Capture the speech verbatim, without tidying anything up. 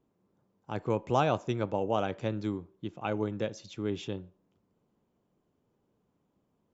I could apply or think about what I can do if I were in that situation